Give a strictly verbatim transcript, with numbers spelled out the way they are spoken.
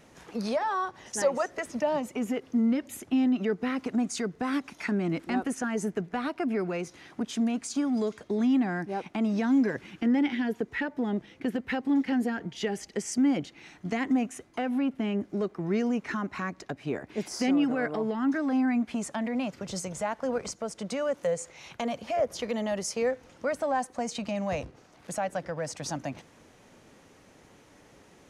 Yeah. Nice. So what this does is it nips in your back. It makes your back come in. It yep. emphasizes the back of your waist, which makes you look leaner yep. and younger. And then it has the peplum, because the peplum comes out just a smidge. That makes everything look really compact up here. It's then so you adorable. Wear a longer layering piece underneath, which is exactly what you're supposed to do with this. And it hits, you're gonna notice here, where's the last place you gain weight? Besides like a wrist or something.